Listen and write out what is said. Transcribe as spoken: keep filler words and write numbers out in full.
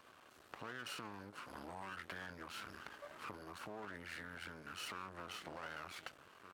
Play a song from Lars Danielsson from the forties using the Service Last